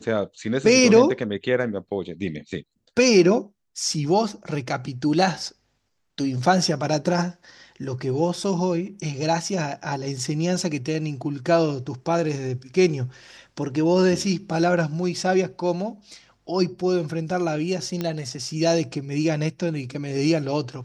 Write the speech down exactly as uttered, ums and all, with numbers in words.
O sea, sí necesito gente Pero, que me quiera y me apoye. Dime, sí. pero, si vos recapitulás tu infancia para atrás, lo que vos sos hoy es gracias a, a la enseñanza que te han inculcado tus padres desde pequeño. Porque vos Sí, decís palabras muy sabias como, hoy puedo enfrentar la vida sin la necesidad de que me digan esto ni que me digan lo otro.